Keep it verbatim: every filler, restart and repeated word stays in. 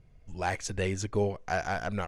lackadaisical. I, I, I'm not